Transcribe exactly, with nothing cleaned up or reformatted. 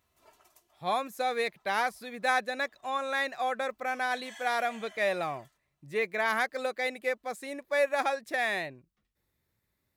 हमसभ एकटा सुविधाजनक ऑनलाइन ऑर्डर प्रणाली प्रारम्भ कयलहुँ जे ग्राहकलोकनिकेँ पसिन्न पड़ि रहल छनि।